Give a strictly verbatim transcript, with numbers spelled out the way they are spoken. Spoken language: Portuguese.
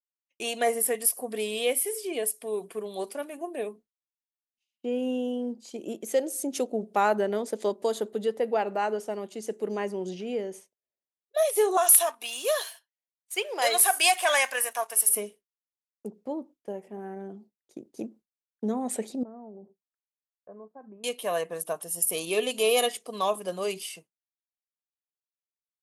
E, mas isso eu descobri esses dias por, por um outro amigo meu. Gente, e você não se sentiu culpada, não? Você falou, poxa, eu podia ter guardado essa notícia por mais uns dias? Mas eu lá sabia? Sim, mas. Eu não sabia que ela ia apresentar o T C C. Puta, cara. Que, que... Nossa, que mal. Eu não sabia que ela ia apresentar o T C C. E eu liguei, era tipo nove da noite.